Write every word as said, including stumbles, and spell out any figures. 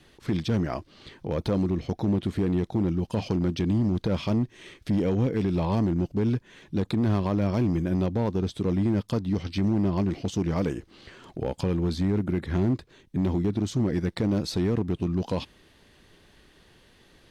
في الجامعة. وتأمل الحكومة في أن يكون اللقاح المجاني متاحا في أوائل العام المقبل، لكنها على علم أن بعض الأستراليين قد يحجمون عن الحصول عليه. وقال الوزير غريغ هانت إنه يدرس ما إذا كان سيربط اللقاح